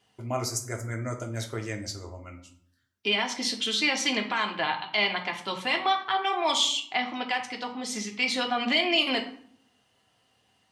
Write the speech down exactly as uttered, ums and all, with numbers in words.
Μάλιστα στην καθημερινότητα μιας οικογένειας ενδεχομένως. Η άσκηση εξουσίας είναι πάντα ένα καυτό θέμα. Αν όμως έχουμε κάτσει και το έχουμε συζητήσει όταν δεν είναι